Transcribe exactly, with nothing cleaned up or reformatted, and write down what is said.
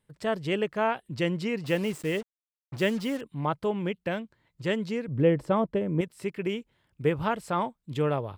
ᱡᱮᱞᱮᱠᱟ ᱡᱚᱧᱡᱤᱨ ᱡᱟᱱᱤ ᱥᱮ ᱡᱚᱧᱡᱤᱨ ᱢᱟᱛᱚᱢ ᱢᱤᱫᱴᱟᱝ ᱡᱚᱧᱡᱤᱨ ᱵᱞᱮᱰ ᱥᱟᱣᱛᱮ ᱢᱤᱫ ᱥᱤᱠᱲᱤ ᱵᱮᱵᱷᱟᱨ ᱥᱟᱣ ᱡᱚᱲᱟᱣᱟ ᱾